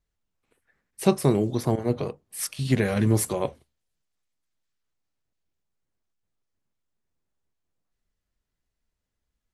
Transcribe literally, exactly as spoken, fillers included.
サクさんのお子さんはなんか好き嫌いありますか？